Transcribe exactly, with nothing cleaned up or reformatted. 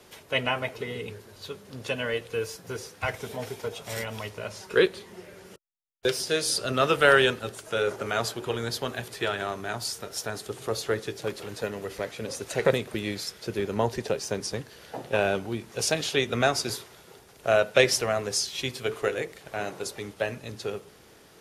dynamically generate this, this active multi-touch area on my desk. Great. This is another variant of the, the mouse. We're calling this one F T I R mouse. That stands for Frustrated Total Internal Reflection. It's the technique we use to do the multi-touch sensing. Uh, we essentially, the mouse is uh, based around this sheet of acrylic uh, that's been bent into